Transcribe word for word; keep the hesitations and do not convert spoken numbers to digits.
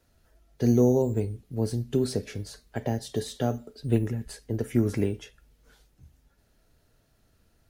The lower wing was in two sections, attached to stub winglets in the fuselage.